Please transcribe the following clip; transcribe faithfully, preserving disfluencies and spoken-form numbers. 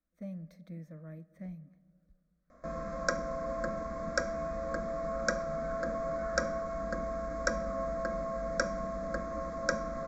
thing to do the right thing.